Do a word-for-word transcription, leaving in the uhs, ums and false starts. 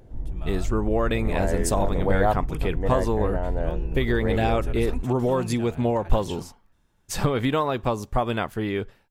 is rewarding, as in solving a very complicated puzzle or figuring it out. It rewards you with more puzzles. So if you don't like puzzles, probably not for you.